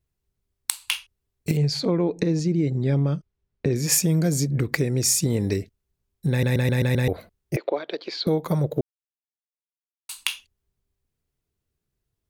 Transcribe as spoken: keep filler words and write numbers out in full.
Ensolo ezirya ennyama ezisinga zidduka emisinde. Ekwata kisooka mu ku